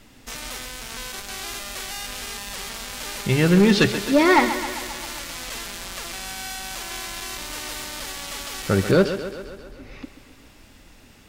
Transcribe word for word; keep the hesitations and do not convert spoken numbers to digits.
You hear the music? Yeah. Very good.